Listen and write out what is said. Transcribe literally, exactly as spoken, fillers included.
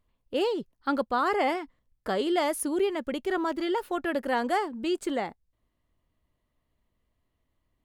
ஏய், அங்க பாரேன், கைல சூரியன பிடிக்கற மாதிரில்ல போட்டோ எடுக்கறாங்க, பீச்ல.